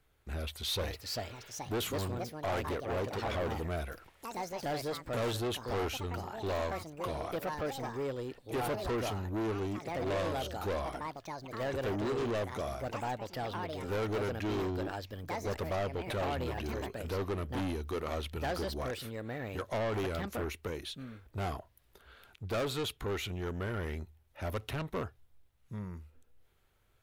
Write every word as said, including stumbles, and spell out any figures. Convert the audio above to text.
has to say. Has to say. Has to say. This, this one, this one I get right to the heart of the matter. Does this, does this person, does this person love God? God? If a person really loves God. If a person really loves God. They're going to really love God. What the Bible tells them to do. They're going to do what the Bible tells them to do. And they're going to be a good husband and good wife. Does this person you're marrying You're already on first base. Mm. Now, does this person you're marrying have a temper? Hmm.